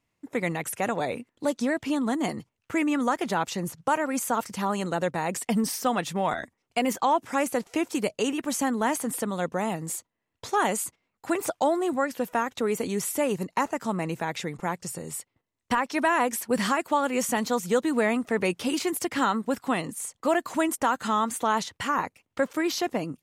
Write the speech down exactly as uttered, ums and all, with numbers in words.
for your next getaway, like European linen, premium luggage options, buttery soft Italian leather bags, and so much more. And is all priced at fifty to eighty percent less than similar brands. Plus, Quince only works with factories that use safe and ethical manufacturing practices. Pack your bags with high-quality essentials you'll be wearing for vacations to come with Quince. Go to quince.com slash pack for free shipping